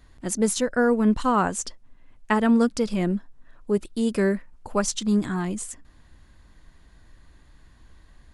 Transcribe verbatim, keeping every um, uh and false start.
As Mister Irwin paused, Adam looked at him with eager, questioning eyes.